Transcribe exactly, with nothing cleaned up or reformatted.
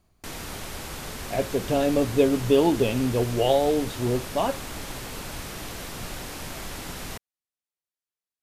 At the time of their building, the walls were thought